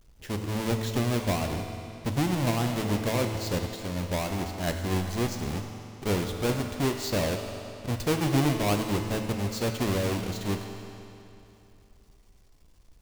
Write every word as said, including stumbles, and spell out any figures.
to approve external body, but being in mind that regardless that external body is actually existing, or is present to itself, until the human body be affected in such a way as to